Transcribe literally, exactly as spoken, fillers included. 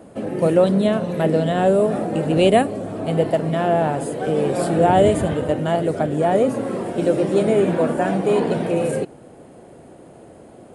Colonia, Maldonado y Rivera, en determinadas eh, ciudades, en determinadas localidades, y lo que tiene de importante es que